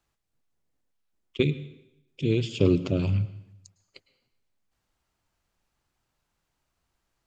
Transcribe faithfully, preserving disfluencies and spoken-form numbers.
ते, तेज चलता है।